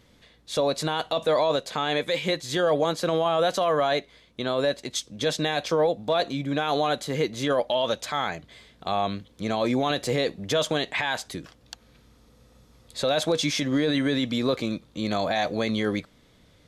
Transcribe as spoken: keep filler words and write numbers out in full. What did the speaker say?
So it's not up there all the time. If it hits zero once in a while, that's all right. You know, that's it's just natural, but you do not want it to hit zero all the time. Um, you know, you want it to hit just when it has to. So that's what you should really, really be looking, you know, at when you're recording.